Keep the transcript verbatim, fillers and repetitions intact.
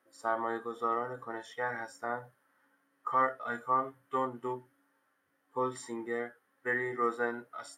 سرمایه‌گذاران کنشگر هستند: کارل آیکون، دون لوک، پول سینگر، بری روزن